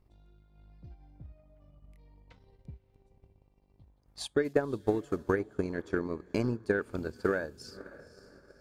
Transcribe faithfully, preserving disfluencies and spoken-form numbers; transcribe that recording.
Spray down the bolts with brake cleaner to remove any dirt from the threads.